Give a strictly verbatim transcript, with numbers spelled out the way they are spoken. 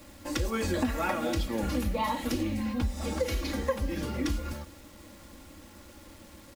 It was just loud. That's wrong. It's gassy.